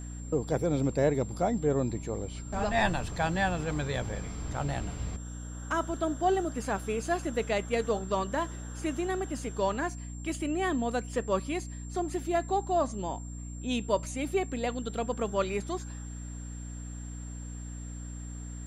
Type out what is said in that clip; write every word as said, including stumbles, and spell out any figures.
Ο καθένας με τα έργα που κάνει πληρώνεται κιόλας. Κανένας, κανένας δεν με ενδιαφέρει. Κανένας. Από τον πόλεμο της Αφίσας στη δεκαετία του ογδόντα, στη δύναμη της εικόνας και στη νέα μόδα της εποχής στον ψηφιακό κόσμο. Οι υποψήφοι επιλέγουν τον τρόπο προβολής τους